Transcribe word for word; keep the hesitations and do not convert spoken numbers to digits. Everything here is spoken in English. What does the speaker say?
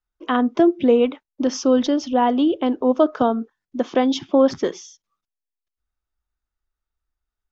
The anthem played, the soldiers rally and overcome the French forces.